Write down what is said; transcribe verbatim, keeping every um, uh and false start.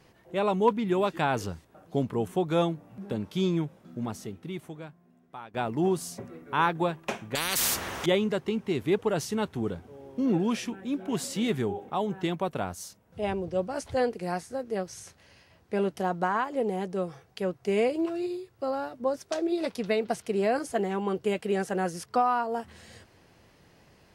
Ela mobiliou a casa, comprou fogão, tanquinho, uma centrífuga, paga a luz, água, gás e ainda tem T V por assinatura. Um luxo impossível há um tempo atrás. É, mudou bastante, graças a Deus. Pelo trabalho, né, do, que eu tenho e pela Bolsa Família, que vem para as crianças, né, eu manter a criança nas escolas.